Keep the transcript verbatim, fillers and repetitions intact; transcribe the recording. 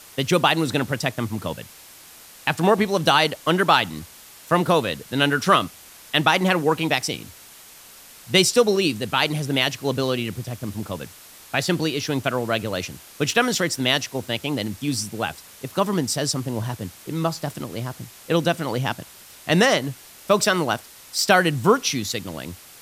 that Joe Biden was going to protect them from COVID. After more people have died under Biden from COVID than under Trump, and Biden had a working vaccine, they still believe that Biden has the magical ability to protect them from COVID by simply issuing federal regulation, which demonstrates the magical thinking that infuses the left. If government says something will happen, it must definitely happen. It'll definitely happen. And then folks on the left started virtue signaling